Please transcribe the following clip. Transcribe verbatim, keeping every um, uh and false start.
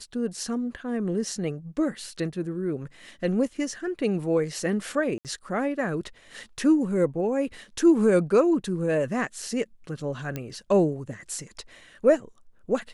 stood some time listening, burst into the room, and with his hunting voice and phrase cried out, "To her, boy, to her, go to her, that's it, little honeys, oh, that's it. Well, what